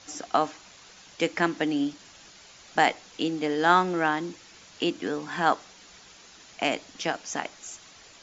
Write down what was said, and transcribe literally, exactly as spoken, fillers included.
of the company, but in the long run, it will help at job sites.